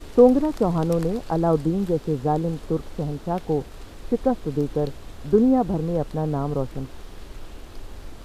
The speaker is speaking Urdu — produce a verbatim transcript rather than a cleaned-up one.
سونگرا چوہانوں نے علاؤالدین جیسے ظالم ترک شہنشاہ کو شکست دے کر دنیا بھر میں اپنا نام روشن کیا۔